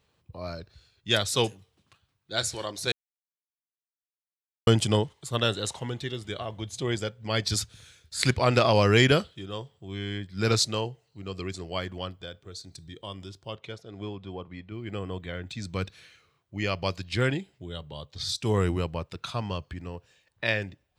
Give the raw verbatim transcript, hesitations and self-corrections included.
All right. Yeah, so that's what I'm saying. You know, sometimes as commentators, there are good stories that might just slip under our radar. You know, we let us know. We know the reason why you'd want that person to be on this podcast, and we'll do what we do. You know, no guarantees, but we are about the journey. We are about the story. We are about the come up. You know, and